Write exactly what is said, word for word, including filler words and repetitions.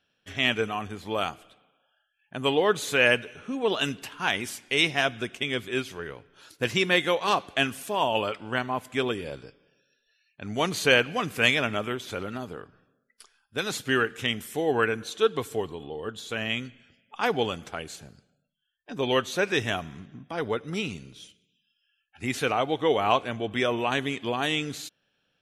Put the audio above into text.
hand and on his left. And the Lord said, who will entice Ahab the king of Israel, that he may go up and fall at Ramoth-Gilead? And one said one thing, and another said another. Then a spirit came forward and stood before the Lord, saying, I will entice him. And the Lord said to him, by what means? And he said, I will go out and will be a lying